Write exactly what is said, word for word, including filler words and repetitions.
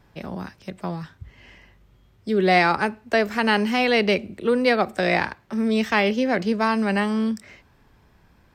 แล้วอะเก็ตปะวะอยู่แล้วอะเตยพนันให้เลยเด็กรุ่นเดียวกับเตยอะมีใครที่แบบที่บ้านมานั่ง